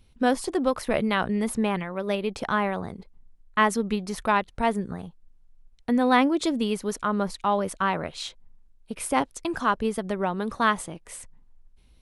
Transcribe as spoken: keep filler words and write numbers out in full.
Most of the books written out in this manner related to Ireland, as will be described presently, and the language of these was almost always Irish, except in copies of the Roman classics.